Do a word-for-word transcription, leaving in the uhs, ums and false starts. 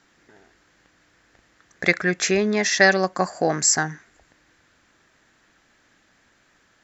приключения шерлока холмса